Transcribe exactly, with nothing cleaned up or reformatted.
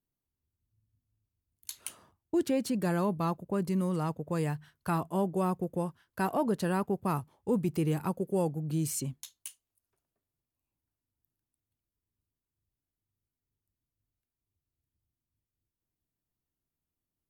Uchechi gara ọba akwụkwọ dị n'ụlọ akwụkwọ ya ka ọ gụọ akwụkwọ. Ka ọ gụchara akwụkwọ a, o bitere akwụkwọ ọgụgụ isi.